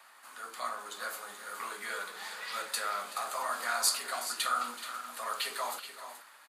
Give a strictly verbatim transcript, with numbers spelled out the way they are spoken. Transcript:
Their punter was definitely uh, really good. But uh, I thought our guys' kickoff return, I thought our kickoff kickoff